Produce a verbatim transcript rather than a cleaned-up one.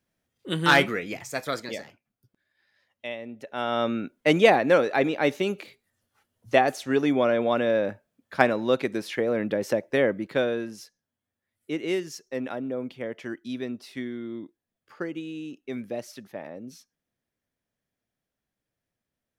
Mm-hmm. I agree. Yes, that's what I was going to yeah. say. And um, and yeah, no, I mean, I think that's really what I want to kind of look at this trailer and dissect there, because it is an unknown character even to pretty invested fans.